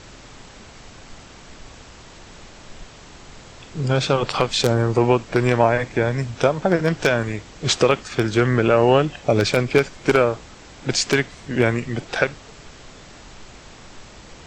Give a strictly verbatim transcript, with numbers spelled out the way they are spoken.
ماشي، ما تخافش يعني، نظبط الدنيا معاك يعني. انت اهم حاجة ان انت يعني اشتركت في الجيم الاول، علشان في ناس كتيرة بتشترك يعني بتحب